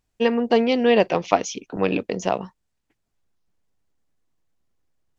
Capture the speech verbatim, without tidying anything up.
La montaña no era tan fácil como él lo pensaba.